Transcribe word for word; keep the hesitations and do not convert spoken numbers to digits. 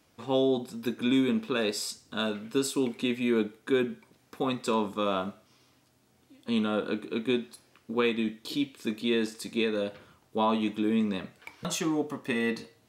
hold the glue in place. Uh, this will give you a good point of, uh, you know, a, a good way to keep the gears together while you're gluing them. Once you're all prepared,